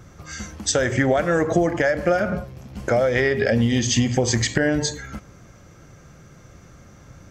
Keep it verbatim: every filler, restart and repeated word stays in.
So if you want to record gameplay, go ahead and use GeForce Experience.